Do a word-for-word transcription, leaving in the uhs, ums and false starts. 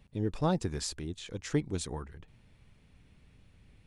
In reply to this speech, a treat was ordered.